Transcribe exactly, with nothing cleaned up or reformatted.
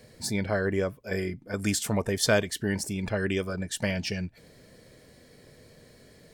It's the entirety of a, at least from what they've said, experience the entirety of an expansion.